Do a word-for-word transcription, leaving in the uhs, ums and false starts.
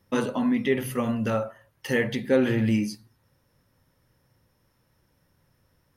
was omitted from the theatrical release.